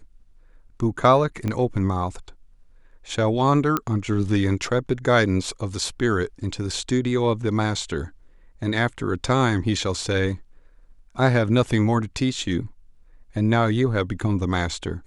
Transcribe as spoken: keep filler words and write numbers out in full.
bucolic and open-mouthed, shall wander under the intrepid guidance of the Spirit into the studio of the Master, and after a time he shall say, I have nothing more to teach you, and now you have become the Master.